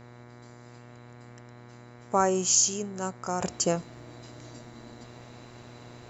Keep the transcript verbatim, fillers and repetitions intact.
поищи на карте